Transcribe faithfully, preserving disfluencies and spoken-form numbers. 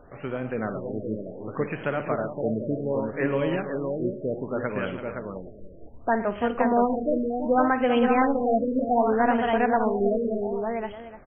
Absolutamente nada. El coche estará para conducirlo él o ella y a su casa con él. Tanto Ford como Opel llevan más de veinte años para ayudar a mejorar la movilidad de las